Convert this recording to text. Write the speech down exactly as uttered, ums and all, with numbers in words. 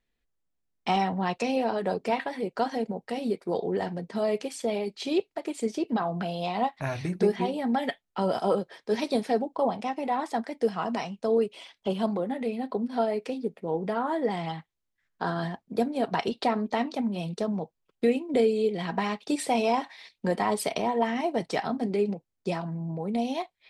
À, ngoài cái, ơ, đồi cát đó thì có thêm một cái dịch vụ là mình thuê cái xe Jeep á, cái xe Jeep màu mè đó. À, biết, Tui biết, thấy, biết. a, mới đ ừ, ừ, tui thấy trên Facebook có quảng cáo cái đó, xong cái tui hỏi bạn tui, thì hôm bữa nó đi nó cũng thuê cái dịch vụ đó là, ờ, giống như bảy trăm tám trăm ngàn cho một chuyến đi là ba chiếc xe á, người ta sẽ lái và chở mình đi một vòng Mũi Né.